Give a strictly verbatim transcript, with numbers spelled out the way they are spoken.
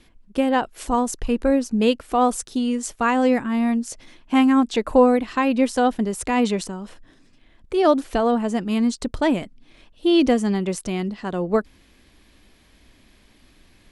Get up false papers, make false keys, file your irons, hang out your cord, hide yourself, and disguise yourself. The old fellow hasn't managed to play it. He doesn't understand how to work